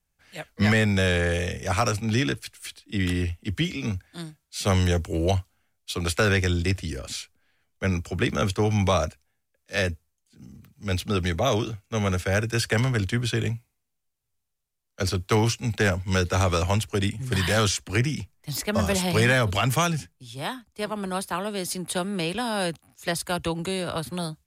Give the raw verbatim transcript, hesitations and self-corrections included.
Ja. Ja. Men øh, jeg har da sådan en lille i, i bilen, mm. som jeg bruger, som der stadigvæk er lidt i os. Men problemet er vist åbenbart, at man smider dem jo bare ud, når man er færdig. Det skal man vel dybest set, ikke? Altså dåsen der, med, der har været håndsprit i. Fordi der er jo sprit i. Den skal man og vel have. Sprit er jo brandfarligt. Ja, der hvor man også afleverer sine tomme malerflasker og dunke og sådan noget.